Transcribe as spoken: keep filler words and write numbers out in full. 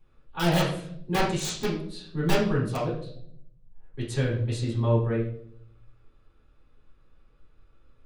I have no distinct remembrance of it, returned Missus Mowbray.